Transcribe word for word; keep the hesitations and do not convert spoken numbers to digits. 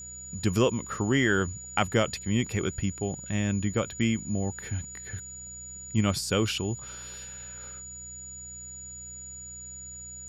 development career, I've got to communicate with people, and you got to be more, you know, social.